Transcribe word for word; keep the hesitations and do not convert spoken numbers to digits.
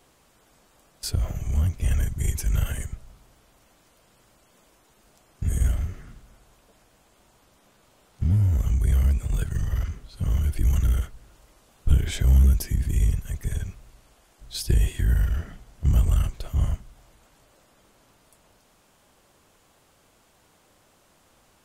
So, what can it be tonight? Yeah. Well, we are in the living room, so if you want to put a show on the T V, I could stay here on my laptop.